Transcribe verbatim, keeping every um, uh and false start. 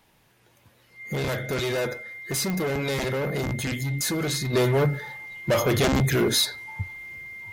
En la actualidad es cinturón negro en Jiu-Jitsu brasileño bajo Johnny Cruz.